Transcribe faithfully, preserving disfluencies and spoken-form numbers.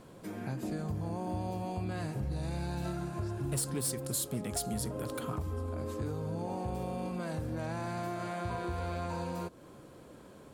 I feel home at last. Exclusive to speedex music dot com. I feel home at last.